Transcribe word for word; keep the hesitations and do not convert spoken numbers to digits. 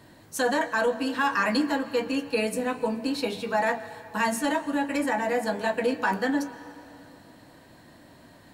सदर आरोपी हा आर्णी तालुक्यातील केळझरा कोमटी शेतशिवारात भानसरापुराकडे जाणाऱ्या जंगलाकडील पांदन